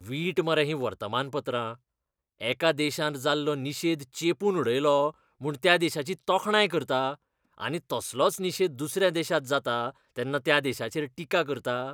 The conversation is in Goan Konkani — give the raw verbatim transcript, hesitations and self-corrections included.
वीट मरे हीं वर्तमानपत्रां. एका देशांत जाल्लो निशेध चेंपून उडयलो म्हूण त्या देशाची तोखणाय करता, आनी तसलोच निशेध दुसऱ्या देशांत जाता तेन्ना त्या देशाचेर टिका करता?